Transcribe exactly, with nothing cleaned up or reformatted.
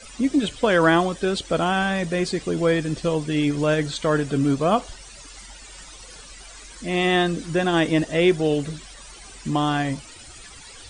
You can just play around with this, but I basically waited until the legs started to move up, and then I enabled my